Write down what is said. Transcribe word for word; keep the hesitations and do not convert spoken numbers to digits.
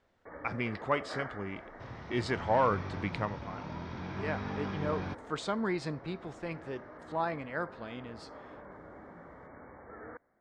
I mean, quite simply, is it hard to become a pilot? Yeah, it, you know, for some reason people think that flying an airplane is